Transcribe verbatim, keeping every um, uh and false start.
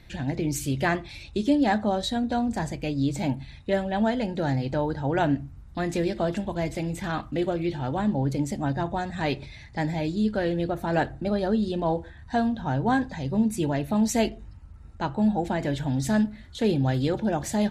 長一段時間已經有一個相當紮實嘅議程，讓兩位領導人嚟到討論。按照一個中國嘅政策，美國與台灣冇正式外交關係，但係依據美國法律，美國有義務向台灣提供自衛方式。白宮好快就重申，雖然圍繞佩洛西